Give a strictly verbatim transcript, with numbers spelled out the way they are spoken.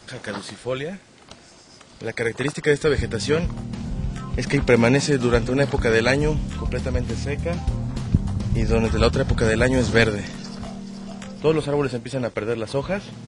Caducifolia. La característica de esta vegetación es que permanece durante una época del año completamente seca y durante la otra época del año es verde. Todos los árboles empiezan a perder las hojas